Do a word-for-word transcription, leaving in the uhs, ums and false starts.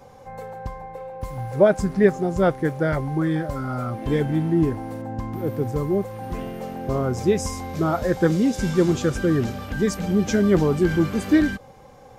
двадцать лет назад, когда мы э, приобрели этот завод, э, здесь, на этом месте, где мы сейчас стоим, здесь ничего не было. Здесь был пустырь,